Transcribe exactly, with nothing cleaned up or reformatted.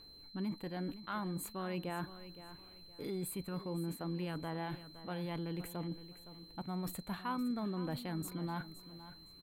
Man är inte den ansvariga i situationen som ledare vad det gäller liksom att man måste ta hand om de där känslorna